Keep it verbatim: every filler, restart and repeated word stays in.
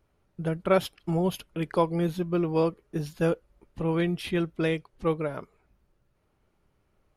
The Trust's most recognizable work is the Provincial Plaque Programme.